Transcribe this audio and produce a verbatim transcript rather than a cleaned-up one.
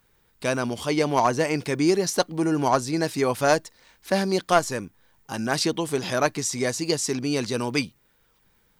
كان مخيم عزاء كبير يستقبل المعزين في وفاة فهمي قاسم الناشط في الحراك السياسي السلمي الجنوبي.